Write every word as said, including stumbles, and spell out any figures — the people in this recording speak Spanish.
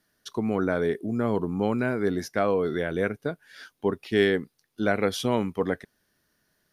es como la de una hormona del estado de alerta, porque la razón por la que